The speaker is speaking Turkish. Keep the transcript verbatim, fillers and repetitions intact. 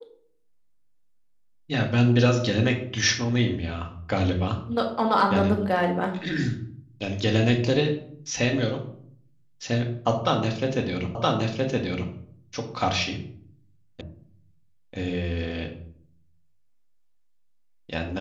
Ya ben biraz gelenek düşmanıyım ya galiba. Onu, onu Yani anladım galiba. yani gelenekleri sevmiyorum. Sev hatta nefret ediyorum. Hatta nefret ediyorum. Çok karşıyım. Ee, yani